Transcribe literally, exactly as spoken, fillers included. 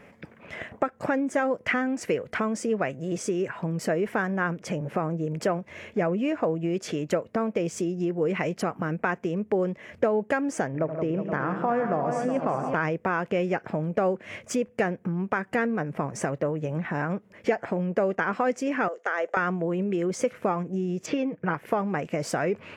北昆州 Townsville 湯斯維爾市洪水泛濫，情況嚴重。由於豪雨持續，當地市議會喺昨晚八點半到今晨六點打開羅斯河大壩嘅日洪道，接近五百間民房受到影響。日洪道打開之後，大壩每秒釋放二千立方米嘅水，